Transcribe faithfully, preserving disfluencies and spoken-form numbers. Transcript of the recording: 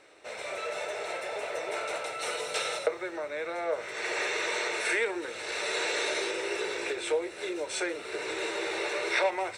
De manera firme que soy inocente, jamás.